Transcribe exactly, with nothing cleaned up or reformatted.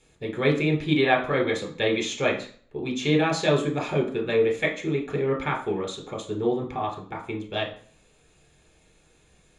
They greatly impeded our progress up Davis Strait, but we cheered ourselves with the hope that they would effectually clear a path for us across the northern part of Baffin's Bay.